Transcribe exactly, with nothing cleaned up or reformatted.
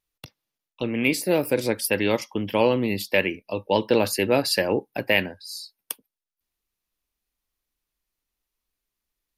El ministre d'Afers Exteriors controla el ministeri, el qual té la seva seu a Atenes.